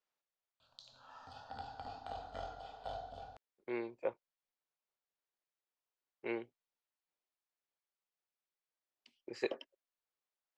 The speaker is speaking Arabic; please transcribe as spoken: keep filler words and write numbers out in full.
إمم، فاهم. إمم. بس